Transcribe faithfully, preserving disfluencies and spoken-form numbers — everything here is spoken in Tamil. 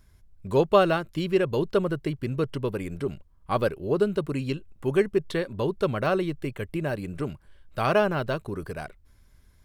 கோபாலா தீவிர பௌத்த மதத்தைப் பின்பற்றுபவர் என்றும், அவர் ஓதந்தபுரீயில் புகழ்பெற்ற பௌத்த மடாலயத்தைக் கட்டினார் என்றும் தாராநாதா கூறுகிறார்.